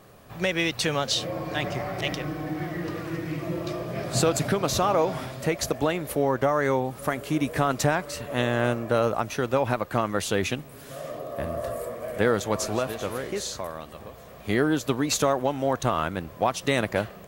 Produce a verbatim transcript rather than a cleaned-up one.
Maybe a bit too much. Thank you. Thank you. So Takuma Sato takes the blame for Dario Franchitti contact, and uh, I'm sure they'll have a conversation. And there is what's left of his car on the hook. Here is the restart one more time, and watch Danica